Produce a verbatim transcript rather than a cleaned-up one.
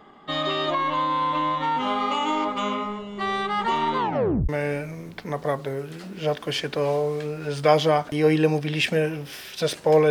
My to naprawdę rzadko się to zdarza i o ile mówiliśmy w zespole,